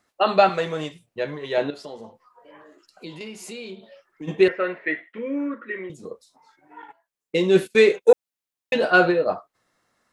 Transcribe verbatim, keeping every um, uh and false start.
Rambam Maïmonide, il y a, il y a neuf cents ans. Il dit si une personne fait toutes les mitzvot et ne fait aucune avéra,